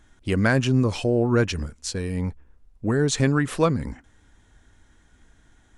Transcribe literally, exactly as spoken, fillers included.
He imagined the whole regiment saying, "Where's Henry Fleming?"